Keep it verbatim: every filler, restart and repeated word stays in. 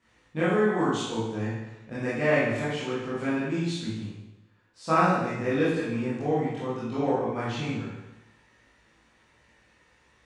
Never a word spoke they, and the gag effectually prevented me speaking. Silently they lifted me and bore me toward the door of my chamber.